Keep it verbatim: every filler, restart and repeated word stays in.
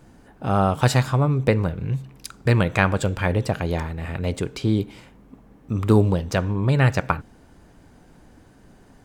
เอ่อเขาใช้คำว่ามันเป็นเหมือนเป็นเหมือนการผจญภัยด้วยจักรยานนะฮะในจุดที่ดูเหมือนจะไม่น่าจะปั่น